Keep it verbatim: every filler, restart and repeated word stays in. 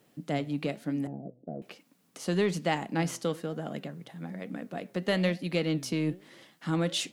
that you get from that. Like, so there's that. And I still feel that like every time I ride my bike. But then there's, you get into how much